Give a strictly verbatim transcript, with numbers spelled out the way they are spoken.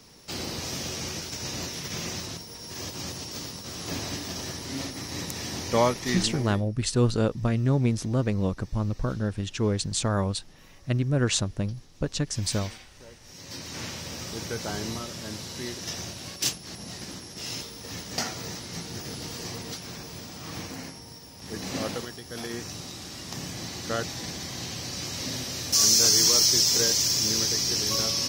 Mister Lamel bestows a by no means loving look upon the partner of his joys and sorrows, and he mutters something, but checks himself. With the timer and speed. It automatically cuts and the reverse is pressed pneumatic cylinder.